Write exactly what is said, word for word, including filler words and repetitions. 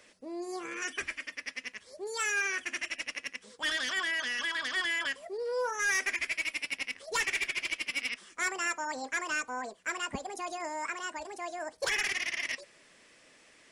아무나 고임 아무나 고임 아무나 고임을 쳐줘 아무나 고임을 쳐줘